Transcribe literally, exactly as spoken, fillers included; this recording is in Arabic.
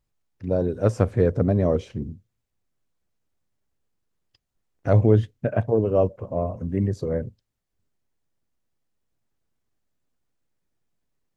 لا للأسف هي تمانية وعشرين. أول أول غلطة. اه اديني سؤال.